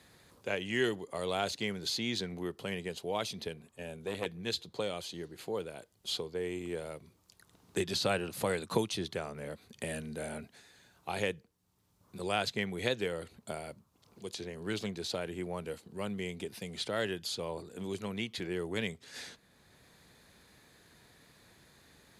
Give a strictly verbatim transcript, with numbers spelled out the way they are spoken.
that year, our last game of the season, we were playing against Washington, and they had missed the playoffs the year before that. So they um, they decided to fire the coaches down there. And uh, I had, in the last game we had there, uh, what's his name, Risling decided he wanted to run me and get things started. So there was no need to. They were winning.